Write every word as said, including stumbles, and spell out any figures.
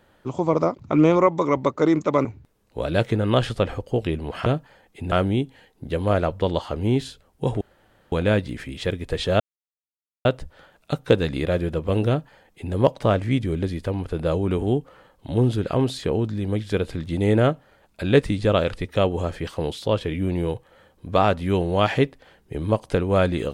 الخفر ده المهم ربك ربك كريم تبنه. ولكن الناشط الحقوقي المحامي النامي جمال عبد الله خميس وهو ولاجئ في شرق تشاد أكد لراديو دبنجا إن مقطع الفيديو الذي تم تداوله منذ الأمس يعود لمجزرة الجنينة التي جرى ارتكابها في خمسة عشر يونيو بعد يوم واحد من مقتل والي